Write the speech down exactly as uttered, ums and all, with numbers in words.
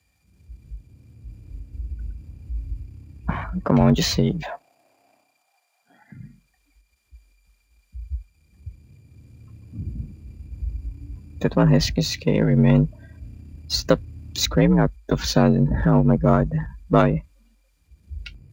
Command save. That one is scary, man. Stop screaming out of sudden. Oh my god. Bye.